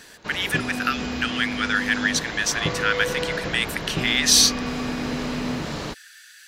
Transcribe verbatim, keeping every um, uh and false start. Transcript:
But even without knowing whether Henry's going to miss any time, I think you can make the case